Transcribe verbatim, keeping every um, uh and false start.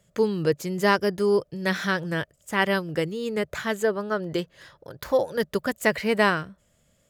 ꯑꯄꯨꯝꯕ ꯆꯤꯟꯖꯥꯛ ꯑꯗꯨ ꯅꯍꯥꯛꯅ ꯆꯥꯔꯝꯒꯅꯤꯅ ꯊꯥꯖꯕ ꯉꯝꯗꯦ, ꯑꯣꯟꯊꯣꯛꯅ ꯇꯨꯀꯠꯆꯈ꯭ꯔꯦꯗꯥ꯫